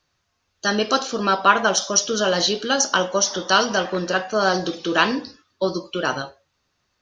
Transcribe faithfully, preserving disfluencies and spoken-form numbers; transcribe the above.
També pot formar part dels costos elegibles al cost total del contracte del doctorand o doctoranda.